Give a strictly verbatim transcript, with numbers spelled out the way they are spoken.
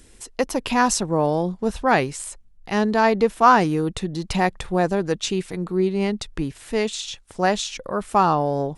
It's a casserole with rice, and I defy you to detect whether the chief ingredient be fish, flesh, or fowl.